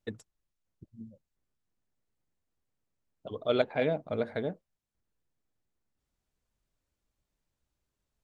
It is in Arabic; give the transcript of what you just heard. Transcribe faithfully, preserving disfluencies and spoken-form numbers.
انت. طب اقول لك حاجه اقول لك حاجه